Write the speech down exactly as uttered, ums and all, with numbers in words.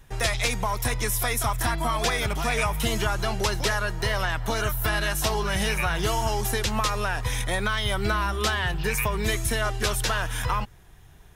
That A-ball take his face off, Taquan Way in the playoff. King Drive, them boys got a deadline. Put a fat ass hole in his line. Your hoes hit my line, and I am not lying. This for Nick, tear up your spine. I'm